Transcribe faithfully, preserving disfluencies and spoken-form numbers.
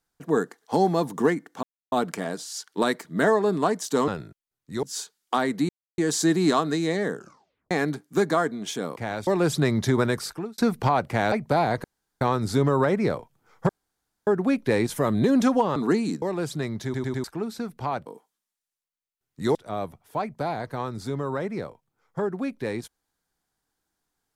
Network, home of great podcasts like Marilyn Lightstone, Idea City on the Air, and The Garden Show. We're listening to an exclusive podcast right back on Zoomer Radio. Heard weekdays from noon to one. Read. We're listening to exclusive pod of Fight Back on Zoomer Radio. Heard weekdays